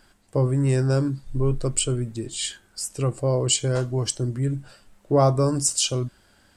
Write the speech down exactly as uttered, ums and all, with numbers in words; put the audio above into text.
Powinienem był to przewidzieć — strofował się głośno Bill, kładąc strzelbę.